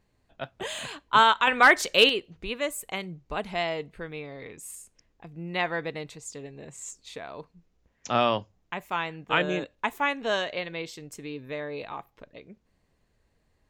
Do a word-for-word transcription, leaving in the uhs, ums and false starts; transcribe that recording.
uh, on March eighth, Beavis and Butthead premieres. I've never been interested in this show. Oh, I find the I mean I find the animation to be very off-putting.